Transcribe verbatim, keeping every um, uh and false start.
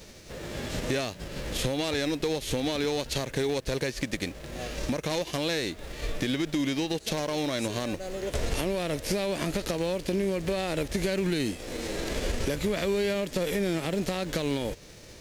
يا Soomaaliya noo dawa Soomaaliya oo taarkay oo talka iska digin marka waxaan leeyahay dilba dawladooda taara oo aynu haano anu aragtida waxaan ka qabo horta nin walba aragti gaar u leeyahay laakiin waxa weeyaan horta inaan arinta galno